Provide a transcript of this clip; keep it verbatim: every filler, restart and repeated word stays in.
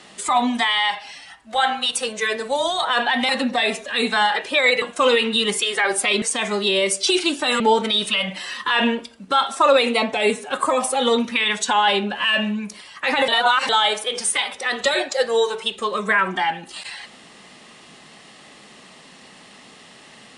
from their one meeting during the war, um, and know them both over a period following Ulysses, I would say several years, chiefly following more than Evelyn, um, but following them both across a long period of time, um, and kind of their lives intersect and don't, and all the people around them.